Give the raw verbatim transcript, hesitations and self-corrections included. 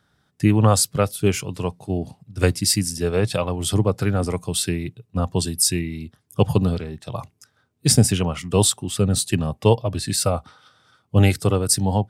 Ty u nás pracuješ od roku dvetisícdeväť, ale už zhruba trinásť rokov si na pozícii obchodného riaditeľa. Myslím si, že máš dosť skúseností na to, aby si sa o niektoré veci mohol